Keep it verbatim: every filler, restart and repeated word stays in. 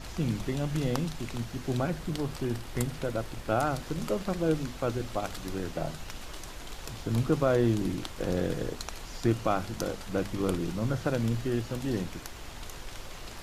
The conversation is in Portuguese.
Sim, tem ambientes em que por mais que você tente se adaptar, você nunca vai fazer parte de verdade. Você nunca vai é, ser parte da, daquilo ali, não necessariamente esse ambiente.